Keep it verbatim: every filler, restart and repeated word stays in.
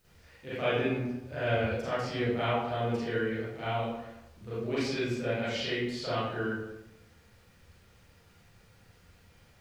if I didn't uh, talk to you about commentary, about the voices that have shaped soccer